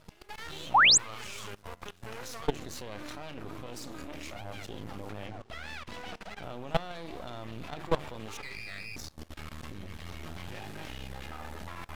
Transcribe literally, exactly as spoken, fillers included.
I suppose you could say I'm kind of a personal touch, I have to, in a way. Uh, when I, um, I grew up on the